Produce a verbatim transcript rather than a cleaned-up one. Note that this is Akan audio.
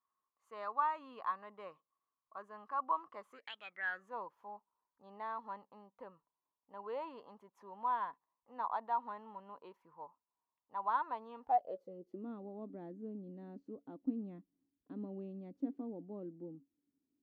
sɛ wɔayi ano dɛ ɔdze nkabom kɛse aba Brazilfo nyinaa hɔn ntam, na woeyi ntetewmu a na ɔda hɔn mu no efi hɔ. Na wɔama nyimpa etuntum a wɔwɔ Brazil nyinaa so akwanya ama woenya kyɛfa wɔ bɔɔlo bɔ mu.